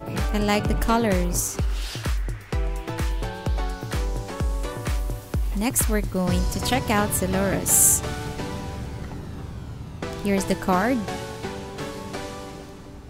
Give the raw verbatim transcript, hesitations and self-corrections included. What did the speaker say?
I like the colors. Next, we're going to check out Zalorus. Here's the card.